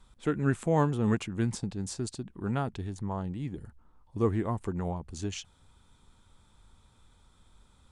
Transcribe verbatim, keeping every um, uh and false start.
Certain reforms on which Vincent insisted were not to his mind either, although he offered no opposition.